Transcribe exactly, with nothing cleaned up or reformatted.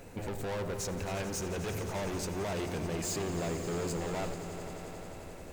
for, but sometimes in the difficulties of life it may seem like there isn't a lot